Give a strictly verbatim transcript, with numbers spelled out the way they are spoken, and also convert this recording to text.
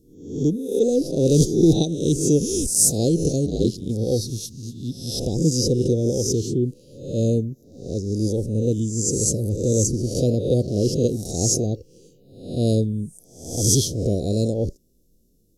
Aber dann waren echt so zwei, drei Leichten, auch so, die, die stapeln sich ja mittlerweile auch sehr schön. Ähm, also wenn die so aufeinander liegen, ist das einfach geil, dass so ein kleiner Berg Leichen da im Gras lag. Ähm, aber es ist schon geil, alleine auch